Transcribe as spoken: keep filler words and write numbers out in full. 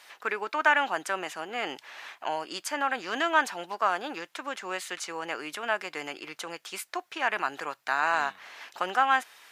그리고 또 다른 관점에서는 어, 이 채널은 유능한 정부가 아닌 유튜브 조회수 지원에 의존하게 되는 일종의 디스토피아를 만들었다. 음. 건강한